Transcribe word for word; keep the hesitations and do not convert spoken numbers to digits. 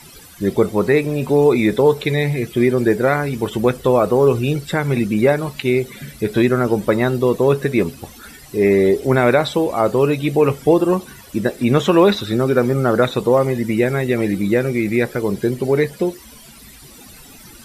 del cuerpo técnico y de todos quienes estuvieron detrás, y por supuesto a todos los hinchas melipillanos que estuvieron acompañando todo este tiempo. Eh, un abrazo a todo el equipo de Los Potros, y, y no solo eso, sino que también un abrazo a toda melipillana y a melipillano que hoy día está contento por esto,